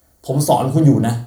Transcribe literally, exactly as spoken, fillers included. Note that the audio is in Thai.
ผมสอนคุณอยู่นะ